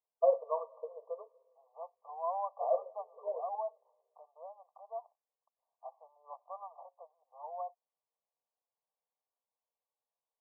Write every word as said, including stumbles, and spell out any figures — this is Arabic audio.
عارف ان هو مستحيل كده بالظبط. هو هو كان اصلا من الاول كان بيعمل كده عشان يوصلنا للحته دي، اللي هو